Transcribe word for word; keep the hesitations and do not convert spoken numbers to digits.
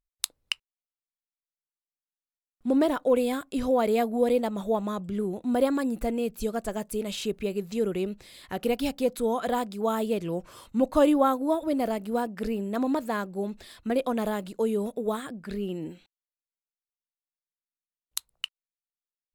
Mũmera ũrĩa ihũa rĩaguo rĩna mahũa ma blue marĩa manyitanĩtio gatagati na shape ya gĩthiũrũrĩ kĩrĩa kĩhakĩtwo rangi wa yellow, mũkori waguo wĩna rangi wa green, namo mathangũ marĩ ona rangi ũyũ wa green.